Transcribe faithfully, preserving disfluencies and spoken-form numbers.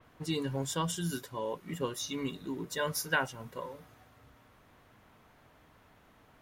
进红烧狮子头、芋头西米露、姜丝大肠头